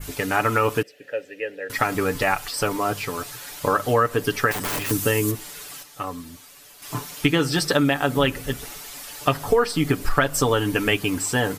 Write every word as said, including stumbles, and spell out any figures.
And I don't know if it's because, again, they're trying to adapt so much, or or, or if it's a translation thing. Um, because just ima- like, of course you could pretzel it into making sense,